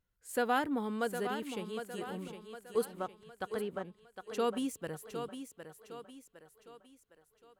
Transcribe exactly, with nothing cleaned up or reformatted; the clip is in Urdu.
سوار محمد ظریف شہید کی عمر اس وقت تقریباً چوبیس برس تھی۔